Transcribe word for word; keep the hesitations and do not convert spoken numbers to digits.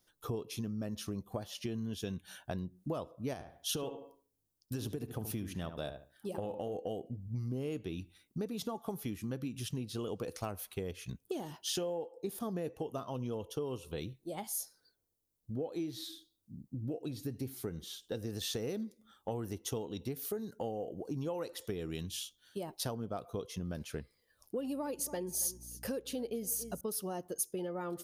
coaching and mentoring questions. And, and well, yeah. So there's a bit of confusion out there. Yeah. Or, or, or maybe, maybe it's not confusion. Maybe it just needs a little bit of clarification. Yeah. So if I may put that on your toes, V. Yes. What is... What is the difference? Are they the same or are they totally different? Or in your experience, yeah. tell me about coaching and mentoring. Well, you're right, Spence. Coaching is a buzzword that's been around